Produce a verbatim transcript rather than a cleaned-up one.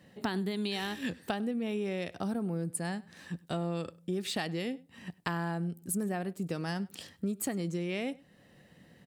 Pandémia. Pandémia je ohromujúca. Je všade a sme zavretí doma. Nič sa nedeje.